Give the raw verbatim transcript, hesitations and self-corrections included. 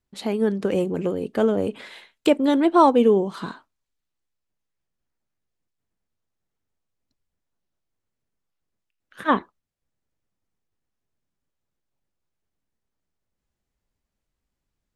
ใช้เงินตัวเองหมดเลยก็เลยเก็บเงินไม่พอไปดูค่ะค่ะ